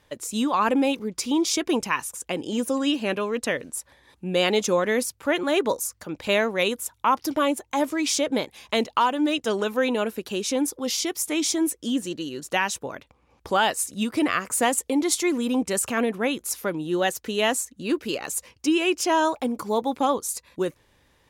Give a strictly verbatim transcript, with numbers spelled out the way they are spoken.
lets you automate routine shipping tasks and easily handle returns. Manage orders, print labels, compare rates, optimize every shipment, and automate delivery notifications with ShipStation's easy-to-use dashboard. Plus, you can access industry-leading discounted rates from U S P S, U P S, D H L, and Global Post with